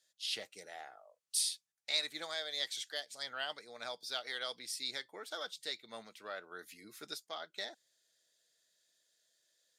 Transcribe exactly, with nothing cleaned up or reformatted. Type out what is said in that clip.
check it out. And if you don't have any extra scratch laying around, but you want to help us out here at L B C headquarters, how about you take a moment to write a review for this podcast?